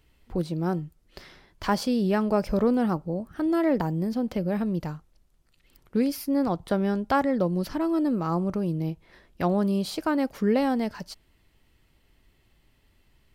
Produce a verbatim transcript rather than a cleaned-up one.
보지만 다시 이안과 결혼을 하고 한나를 낳는 선택을 합니다. 루이스는 어쩌면 딸을 너무 사랑하는 마음으로 인해 영원히 시간의 굴레 안에 갇힌